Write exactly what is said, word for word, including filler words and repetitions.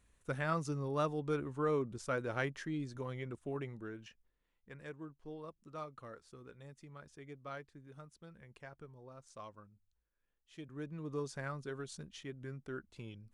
The hound's in the level bit of road beside the high trees going into Fording Bridge, and Edward pulled up the dog cart so that Nancy might say goodbye to the huntsman and cap him a last sovereign. She had ridden with those hounds ever since she had been thirteen.